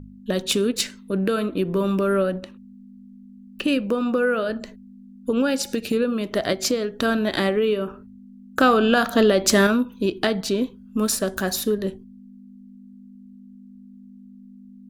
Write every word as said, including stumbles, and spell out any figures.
Lachuch odony i Bombo Road. Ki Bombo Road, ung'wech pi kilomita achiel tone ariyo, ka ulaka lacham i Haji Musa Kasule.